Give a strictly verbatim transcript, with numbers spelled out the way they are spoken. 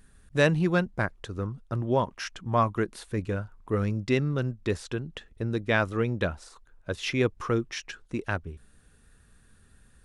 Then he went back to them and watched Margaret's figure growing dim and distant in the gathering dusk as she approached the abbey.